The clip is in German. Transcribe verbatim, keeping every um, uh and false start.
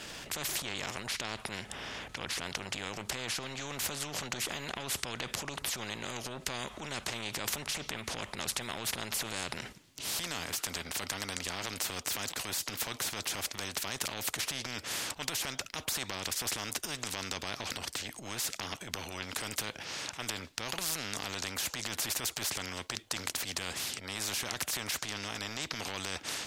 etwa vier Jahren starten. Deutschland und die Europäische Union versuchen durch einen Ausbau der Produktion in Europa unabhängiger von Chipimporten aus dem Ausland zu werden. China ist in den vergangenen Jahren zur zweitgrößten Volkswirtschaft weltweit aufgestiegen und es scheint absehbar, dass das Land irgendwann dabei auch noch die U S A überholen könnte. An den Börsen allerdings spiegelt sich das bislang nur bedingt wider. Chinesische Aktien spielen nur eine Nebenrolle.